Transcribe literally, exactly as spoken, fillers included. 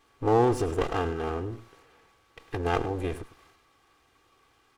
moles of the unknown, and that will give